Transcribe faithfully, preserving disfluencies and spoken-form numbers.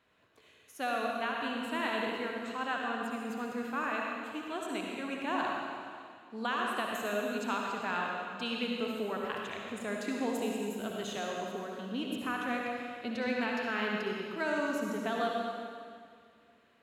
So, that being said, if you're caught up on seasons one through five, keep listening. Here we go. Last episode, we talked about David before Patrick, because there are two whole seasons of the show before he meets Patrick, and during that time, David grows and develops.